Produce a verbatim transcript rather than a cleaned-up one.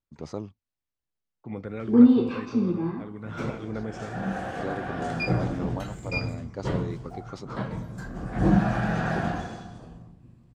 pasarlo. Como tener alguna junta y todo, ¿no? Alguna, alguna mesa. Claro, como grabar los humanos para en caso de cualquier cosa.